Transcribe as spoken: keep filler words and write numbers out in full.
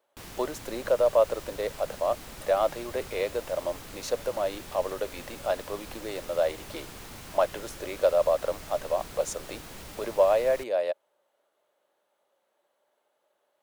ഒരു സ്ത്രീ കഥാപാത്രത്തിൻ്റെ അഥവാ രാധയുടെ ഏകധർമ്മം നിശബ്ദമായി അവളുടെ വിധി അനുഭവിക്കുകയെന്നതായിരിക്കെ മറ്റൊരു സ്ത്രീ കഥാപാത്രം അഥവാ വസന്തി ഒരു വായാടിയായ